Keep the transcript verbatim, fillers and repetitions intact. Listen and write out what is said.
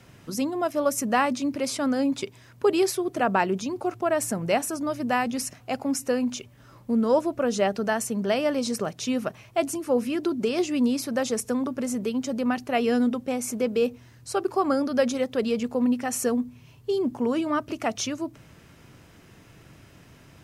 em uma velocidade impressionante. Por isso, o trabalho de incorporação dessas novidades é constante. O novo projeto da Assembleia Legislativa é desenvolvido desde o início da gestão do presidente Adhemar Traiano, do P S D B, sob comando da Diretoria de Comunicação, e inclui um aplicativo